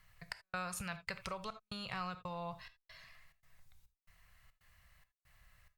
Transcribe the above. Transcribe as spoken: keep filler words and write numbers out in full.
sa napríklad problémy alebo